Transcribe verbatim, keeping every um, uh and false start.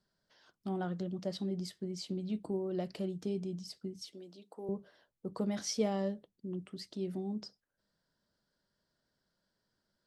dans la réglementation des dispositifs médicaux, la qualité des dispositifs médicaux, le commercial, donc tout ce qui est vente.